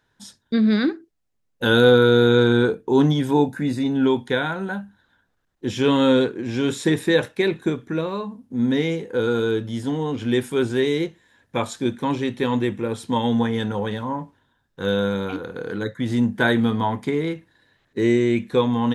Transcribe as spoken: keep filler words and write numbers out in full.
Mhm. Euh, au niveau cuisine locale, je, je sais faire quelques plats, mais euh, disons, je les faisais parce que quand j'étais en déplacement au Moyen-Orient, euh, la cuisine thaï me manquait. Et comme on